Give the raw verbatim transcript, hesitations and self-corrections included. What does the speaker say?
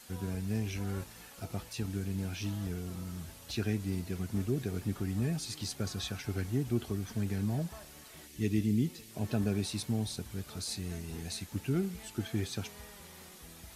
de la neige à partir de l'énergie euh, tirée des, des retenues d'eau, des retenues collinaires. C'est ce qui se passe à Serre-Chevalier, d'autres le font également. Il y a des limites. En termes d'investissement, ça peut être assez, assez coûteux. Ce que fait Serre